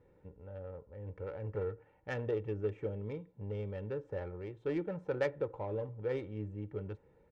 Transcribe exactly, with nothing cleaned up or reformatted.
uh, enter enter and it is uh, showing me name and the salary. So you can select the column, very easy to understand.